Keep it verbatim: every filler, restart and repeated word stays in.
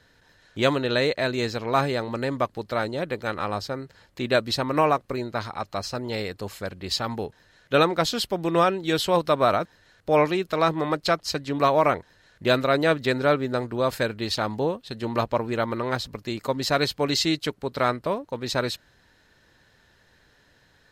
Ia menilai Eliezer lah yang menembak putranya dengan alasan tidak bisa menolak perintah atasannya yaitu Verdi Sambo. Dalam kasus pembunuhan Yosua Huta Barat, Polri telah memecat sejumlah orang. Di antaranya Jenderal Bintang dua Verdi Sambo, sejumlah perwira menengah seperti Komisaris Polisi Cuk Putranto, Komisaris